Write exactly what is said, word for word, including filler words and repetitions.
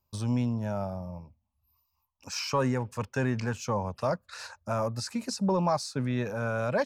розуміння, що є в квартирі і для чого, так? От наскільки це були масові речі?